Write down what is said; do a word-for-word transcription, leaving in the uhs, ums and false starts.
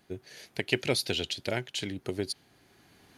takie proste rzeczy, tak? Czyli powiedz